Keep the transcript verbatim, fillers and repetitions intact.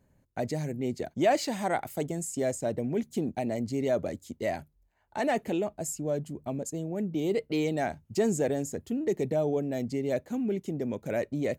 a jihar Neja ya shahara a fagen siyasa da mulkin a Najeriya baki ɗaya. Ana kallon Asiwaju a matsayin wanda ya daɗe yana jan zarensa tun daga dawowar Najeriya kan mulkin demokaradiyya